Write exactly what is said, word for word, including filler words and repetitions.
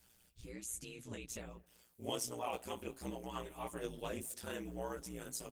Here's Steve Leto. Once in a while, a company will come along and offer a lifetime warranty on something.